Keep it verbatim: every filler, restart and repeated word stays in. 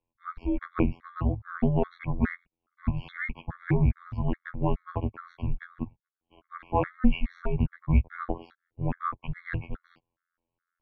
Finally, he sighted the great palace, went up to the entrance.